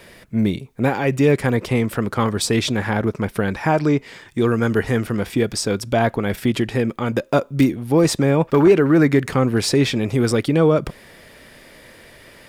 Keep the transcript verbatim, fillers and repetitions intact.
me. And that idea kind of came from a conversation I had with my friend Hadley. You'll remember him from a few episodes back when I featured him on the Upbeat Voicemail. But we had a really good conversation, and he was like, you know what?